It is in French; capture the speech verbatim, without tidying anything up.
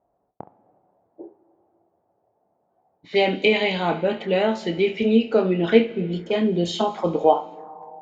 Jem Herrera Beutler se définit comme une républicaine de centre droit.